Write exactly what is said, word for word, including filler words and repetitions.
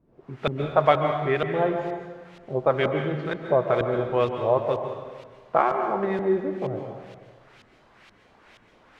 E também tá bagunceira, mas ela tá bem bonita na escola, tá levando boas notas. Tá uma menina exemplar.